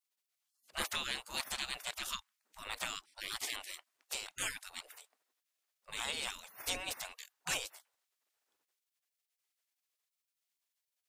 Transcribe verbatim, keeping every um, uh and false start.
那说完国字的问题之后，我们就来看看第二个问题：没有星星的位置。